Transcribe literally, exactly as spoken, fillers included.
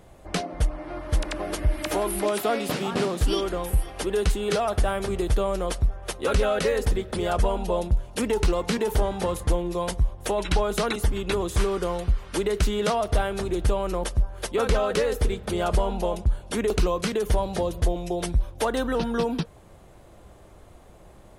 Fuck boys on the speed, no slow down. We dey chill all time, we dey turn up. Your girl dey streak me a bum bum. You dey club, you dey fun bus gong gong. Fuck boys on the speed, no slow down. We dey chill all time, we dey turn up. Your girl dey streak me a bum bum. You dey club, you dey fun bus boom boom. For the bloom bloom.